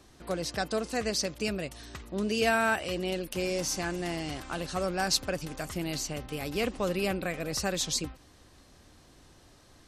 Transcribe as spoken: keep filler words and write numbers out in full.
Miércoles catorce de septiembre, un día en el que se han eh, alejado las precipitaciones de ayer, podrían regresar, eso sí,